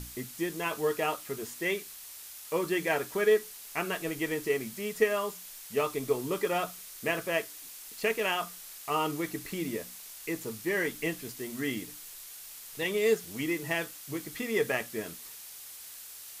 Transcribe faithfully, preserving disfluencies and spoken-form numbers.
It did not work out for the state. O J got acquitted. I'm not going to get into any details. Y'all can go look it up. Matter of fact, check it out on Wikipedia. It's a very interesting read. Thing is, we didn't have Wikipedia back then.